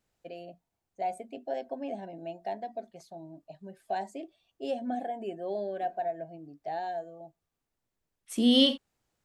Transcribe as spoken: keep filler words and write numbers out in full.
O sea, ese tipo de comidas a mí me encanta porque son, es muy fácil y es más rendidora para los invitados. Sí,